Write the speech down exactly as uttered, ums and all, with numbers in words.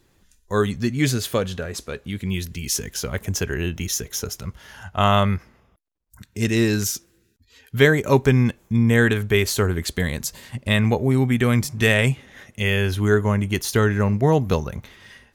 or that uses fudge dice, but you can use D six, so I consider it a D six system. Um, it is very open narrative-based sort of experience, and what we will be doing today is we're going to get started on world building.